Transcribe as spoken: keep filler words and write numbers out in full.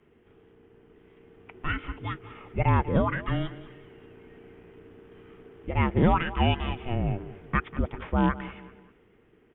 Basically, what I've already done, what I've already done is, um, export the tracks